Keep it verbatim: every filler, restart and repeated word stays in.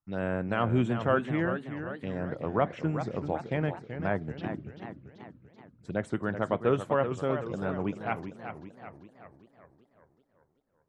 Uh, now who's in charge here? And eruptions of volcanic magnitude. So next week we're going to talk about those four episodes, and then the week after.